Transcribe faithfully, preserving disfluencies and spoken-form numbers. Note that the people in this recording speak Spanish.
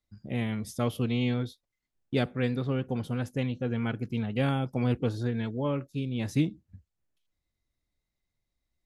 en Estados Unidos y aprendo sobre cómo son las técnicas de marketing allá, cómo es el proceso de networking y así.